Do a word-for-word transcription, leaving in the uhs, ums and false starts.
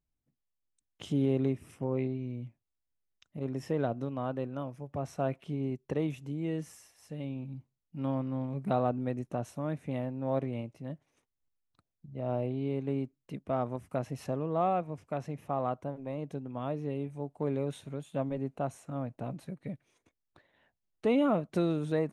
que ele foi, ele, sei lá, do nada, ele, não, vou passar aqui três dias sem, no, num lugar lá de meditação, enfim, é no Oriente, né? E aí ele, tipo, ah, vou ficar sem celular, vou ficar sem falar também e tudo mais, e aí vou colher os frutos da meditação e tal, não sei o quê. Tem, a- tu,